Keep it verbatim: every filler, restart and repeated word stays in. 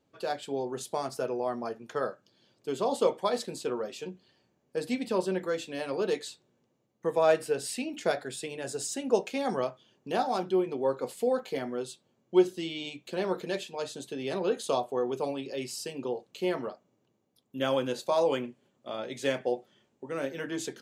actual response that alarm might incur. There's also a price consideration, as D V Tel's integration analytics provides a scene tracker scene as a single camera. Now I'm doing the work of four cameras with the camera connection license to the analytics software with only a single camera. Now in this following uh, example, we're going to introduce a